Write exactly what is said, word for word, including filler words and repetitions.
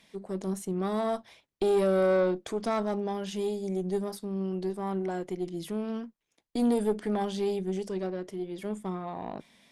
de quoi dans ses mains. Et euh, tout le temps avant de manger, il est devant son, devant la télévision. Il ne veut plus manger, il veut juste regarder la télévision. Enfin,